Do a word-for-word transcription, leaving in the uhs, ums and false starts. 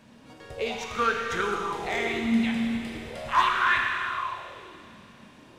It's good to end.